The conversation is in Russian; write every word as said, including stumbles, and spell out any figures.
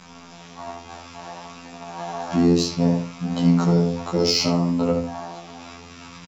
Песня «Дикая Кассандра».